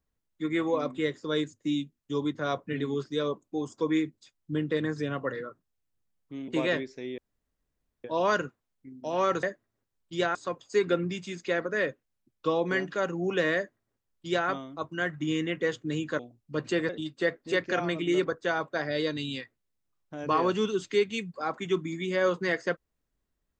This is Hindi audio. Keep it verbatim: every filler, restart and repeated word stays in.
क्योंकि वो आपकी एक्स वाइफ थी, जो भी था, आपने डिवोर्स लिया, आपको उसको भी मेंटेनेंस देना पड़ेगा। ठीक है, सही है। और और कि आप सबसे गंदी चीज क्या है पता है? गवर्नमेंट का रूल है कि आप हाँ। अपना डीएनए टेस्ट नहीं कर बच्चे का चेक चेक करने के लिए ये बच्चा आपका है या नहीं है, बावजूद उसके कि आपकी जो बीवी है उसने एक्सेप्ट